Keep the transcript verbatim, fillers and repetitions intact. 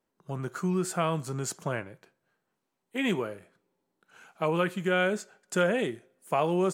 one of the coolest hounds on this planet. Anyway, I would like you guys to, hey, follow us